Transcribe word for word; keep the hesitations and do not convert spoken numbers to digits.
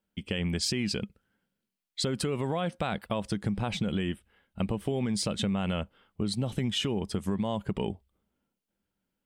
game this season. So to have arrived back after compassionate leave and perform in such a manner was nothing short of remarkable.